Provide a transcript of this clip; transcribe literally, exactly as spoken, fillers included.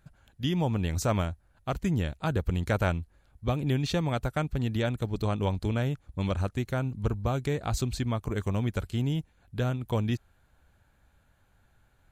Di momen yang sama, artinya ada peningkatan. Bank Indonesia mengatakan penyediaan kebutuhan uang tunai memerhatikan berbagai asumsi makroekonomi terkini dan kondisi